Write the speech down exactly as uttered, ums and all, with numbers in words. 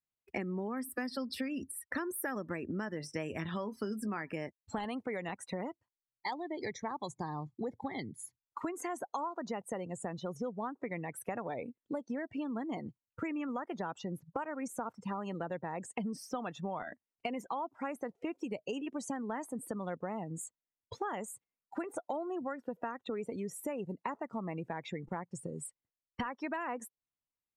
and more special treats. Come celebrate Mother's Day at Whole Foods Market. Planning for your next trip? Elevate your travel style with Quince. Quince has all the jet-setting essentials you'll want for your next getaway, like European linen, premium luggage options, buttery soft Italian leather bags, and so much more. And is all priced at fifty to eighty percent less than similar brands. Plus, Quince only works with factories that use safe and ethical manufacturing practices. Pack your bags